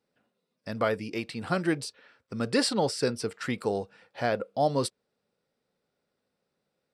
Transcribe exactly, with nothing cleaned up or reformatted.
And by the eighteen hundreds, the medicinal sense of treacle had almost